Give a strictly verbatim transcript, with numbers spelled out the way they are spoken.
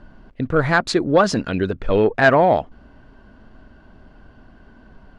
And perhaps it wasn't under the pillow at all.